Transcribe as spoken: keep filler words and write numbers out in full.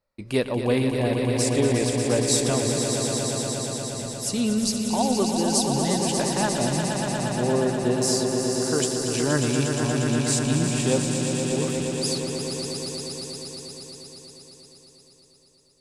to get away that mysterious red stone. It seems all of this managed to happen aboard this cursed journey on the steamship Orpheus.